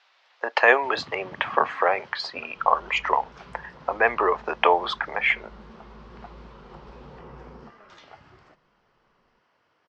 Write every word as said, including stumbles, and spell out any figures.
The town was named for Frank C. Armstrong, a member of the Dawes Commission.